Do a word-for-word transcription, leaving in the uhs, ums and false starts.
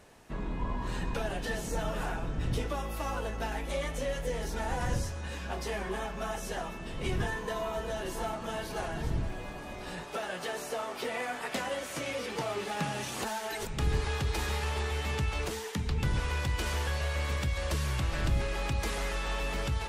But I just somehow keep on falling back into this mess. I'm tearing up myself, even though I know there's not much left. But I just don't care, I gotta see you one last time.